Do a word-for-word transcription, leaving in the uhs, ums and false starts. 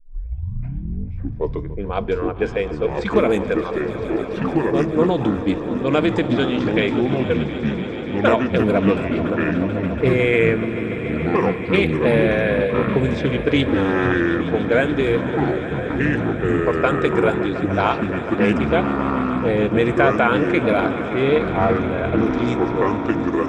sul fatto che il film abbia o non abbia senso? Sicuramente no. Non, non ho dubbi, non avete bisogno di giocare con però è un gran bel film. E, e eh, come dicevi prima, con grande, importante grandiosità poetica, eh, meritata anche grazie al, all'utilizzo